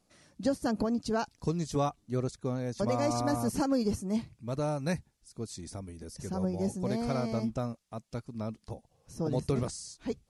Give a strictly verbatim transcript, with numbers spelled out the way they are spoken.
ジョスさんこんにちは。こんにちは。よろしくお願いします。お願いします。寒いですね。まだね少し寒いですけども、寒いですね、これからだんだん暖かくなると思っております。はい。